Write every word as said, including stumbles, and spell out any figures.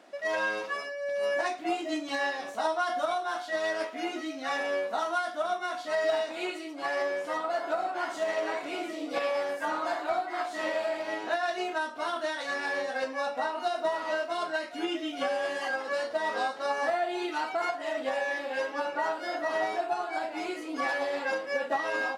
La cuisinière, ça va au marché, la cuisinière, ça va au marché, la cuisinière, ça va au marché, la cuisinière, ça va au marché. Elle y va par derrière et moi par devant, devant la cuisinière de temps en temps. Elle y va par derrière et moi par devant, devant la cuisinière de temps en temps.